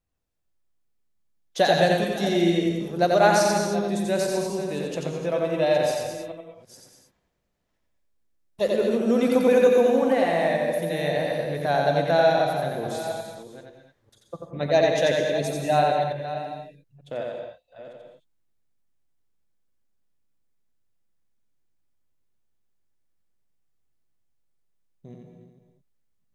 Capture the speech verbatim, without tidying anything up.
Cioè, abbiamo tutti, lavorassimo tutti, studiassimo tutti, cioè tutte robe diverse. Cioè, l- l'unico periodo comune è fine, metà, da metà a fine agosto. Magari c'è che deve studiare, cioè, eh, mm.